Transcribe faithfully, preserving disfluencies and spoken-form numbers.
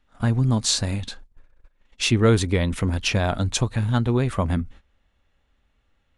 I will not say it." She rose again from her chair and took her hand away from him.